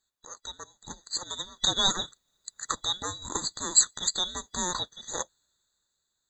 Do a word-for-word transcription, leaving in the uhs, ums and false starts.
se me han enterado que también este, supuestamente